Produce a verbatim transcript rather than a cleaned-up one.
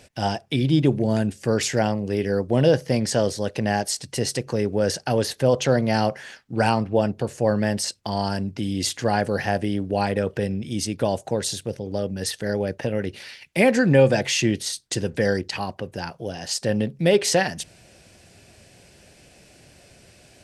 uh, eighty to one first round leader. One of the things I was looking at statistically was I was filtering out round one performance on these driver heavy, wide open, easy golf courses with a low miss fairway penalty. Andrew Novak shoots to the very top of that list, and it makes sense.